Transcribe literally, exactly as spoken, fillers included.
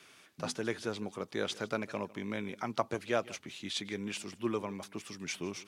τα στελέχη της Δημοκρατίας θα ήταν ικανοποιημένοι αν τα παιδιά τους, π.χ. οι συγγενείς τους, δούλευαν με αυτούς τους μισθούς.